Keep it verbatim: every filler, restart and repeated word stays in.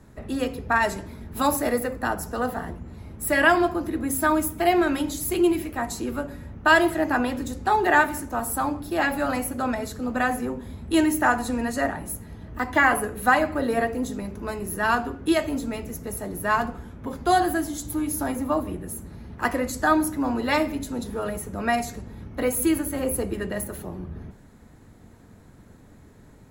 e equipagem vão ser executados pela Vale. Será uma contribuição extremamente significativa para o enfrentamento de tão grave situação que é a violência doméstica no Brasil e no estado de Minas Gerais. A casa vai acolher atendimento humanizado e atendimento especializado por todas as instituições envolvidas. Acreditamos que uma mulher vítima de violência doméstica precisa ser recebida dessa forma.